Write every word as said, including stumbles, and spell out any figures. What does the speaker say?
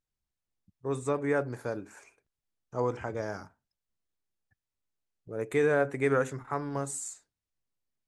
رز ابيض مفلفل اول حاجه يعني. بعد كده تجيب عيش محمص،